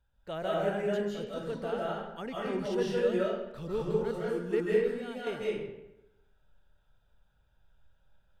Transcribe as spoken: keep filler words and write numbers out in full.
कारागिरीची अचूकता आणि कौशल्य खरोखरच उल्लेखनीय आहे.